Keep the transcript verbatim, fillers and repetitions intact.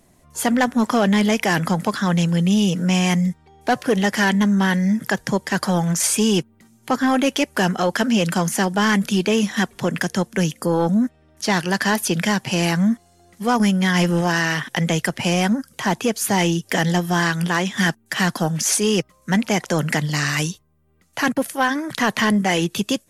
สำหรับหัวข้อในรายการของพวกเฮาในมื้อนี้แมนปรับขึ้นราคาน้ำมันกระทบค่าของชีพพวกเฮาได้เก็บกำเอาคำเห็นของชาวบ้านที่ได้รับผลกระทบโดยโกงจากราคาสินค้าแพงว่าง่ายๆว่าอันใดก็แพงถ้าเทียบใส่กันระหว่างหลายหับค่าของชีพมันแตกต่างกันหลายท่านผู้ฟังถ้าท่านใดที่ติด